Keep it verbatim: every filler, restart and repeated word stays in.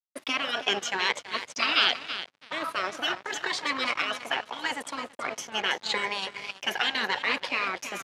get on into it. Let's do it. Awesome. So the first question I want to ask is that always it's so important to me, that journey, because I know that I care to